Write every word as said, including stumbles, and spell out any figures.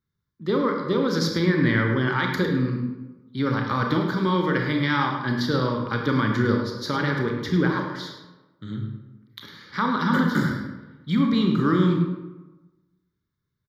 There were there was a span there when I couldn't, you were like, oh, don't come over to hang out until I've done my drills. So I'd have to wait two hours. Mm-hmm. How, how much, you were being groomed